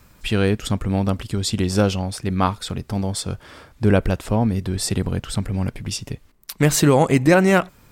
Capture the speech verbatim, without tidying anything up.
s'inspirer tout simplement, d'impliquer aussi les agences, les marques sur les tendances de la plateforme et de célébrer tout simplement la publicité. Merci Laurent. Et dernière